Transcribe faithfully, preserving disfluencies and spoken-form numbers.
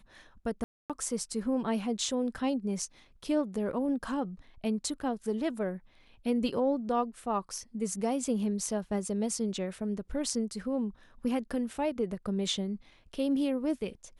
But the foxes to whom I had shown kindness killed their own cub and took out the liver, and the old dog fox, disguising himself as a messenger from the person to whom we had confided the commission, came here with it.